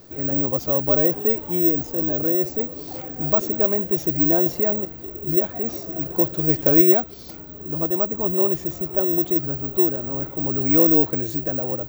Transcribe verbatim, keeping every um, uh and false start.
el año pasado para este, y el C N R S. Básicamente se financian viajes y costos de estadía. Los matemáticos no necesitan mucha infraestructura, no es como los biólogos que necesitan laboratorios.